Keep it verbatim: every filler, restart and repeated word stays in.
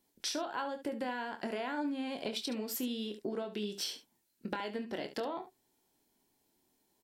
Čo ale teda reálne ešte musí urobiť Biden preto,